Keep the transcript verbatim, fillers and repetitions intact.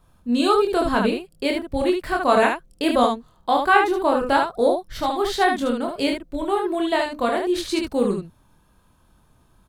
নিয়মিতভাবে এর পরীক্ষা করা এবং অকার্যকরতা ও সমস্যার জন্য এর পুনর্মূল্যায়ন করা নিশ্চিত করুন।